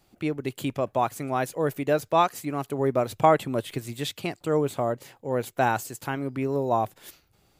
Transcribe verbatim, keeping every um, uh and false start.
be able to keep up boxing-wise. Or if he does box, you don't have to worry about his power too much because he just can't throw as hard or as fast. His timing will be a little off.